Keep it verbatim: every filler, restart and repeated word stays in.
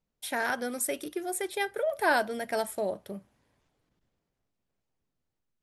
Chado, eu não sei o que que você tinha aprontado naquela foto.